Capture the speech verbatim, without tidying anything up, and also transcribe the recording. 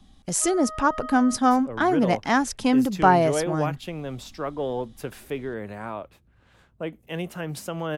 As soon as Papa comes home, I'm going to ask him to buy us one. Watching them struggle to figure it out. Like anytime someone